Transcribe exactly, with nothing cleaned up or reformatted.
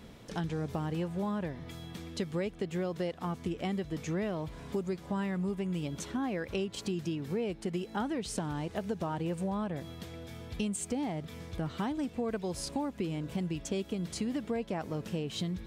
under a body of water. To break the drill bit off the end of the drill would require moving the entire H D D rig to the other side of the body of water. Instead, the highly portable Scorpion can be taken to the breakout location